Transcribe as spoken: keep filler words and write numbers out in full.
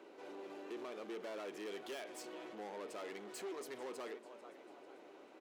it might not be a bad idea to get more holo-targeting. Two, it lets me holo-target